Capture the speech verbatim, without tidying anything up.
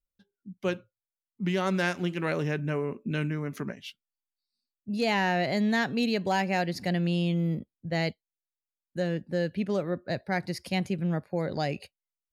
but beyond that, Lincoln Riley had no no new information. Yeah, and that media blackout is going to mean that the the people at, at practice can't even report like